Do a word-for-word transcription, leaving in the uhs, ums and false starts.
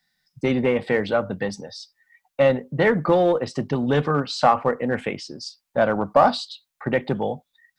day-to-day affairs of the business. And their goal is to deliver software interfaces that are robust, predictable,